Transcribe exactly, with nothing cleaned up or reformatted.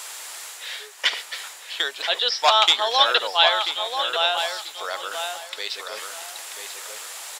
You're just I just thought, how long did the fire how long last? Forever, basically. Basically.